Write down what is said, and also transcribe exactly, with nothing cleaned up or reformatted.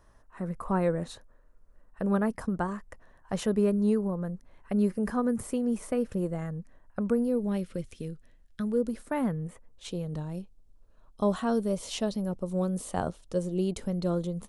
I require it. And when I come back, I shall be a new woman, and you can come and see me safely then, and bring your wife with you, and we'll be friends, she and I. Oh, how this shutting up of oneself does lead to indulgence